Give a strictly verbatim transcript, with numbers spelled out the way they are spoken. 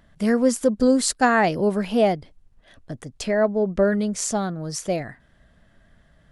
There was the blue sky overhead, but the terrible burning sun was there.